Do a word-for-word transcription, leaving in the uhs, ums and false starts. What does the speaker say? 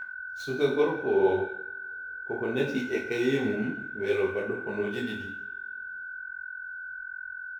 suka gorko koko nati e kaye mum welo baɗɗo konoje ɗiɗi